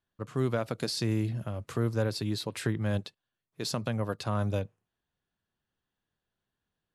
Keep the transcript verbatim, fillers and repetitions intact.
to prove efficacy, uh, prove that it's a useful treatment, is something over time that